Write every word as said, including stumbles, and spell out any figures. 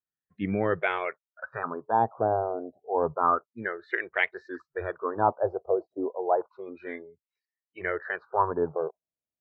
be more about a family background or about, you know, certain practices they had growing up as opposed to a life changing, you know, transformative or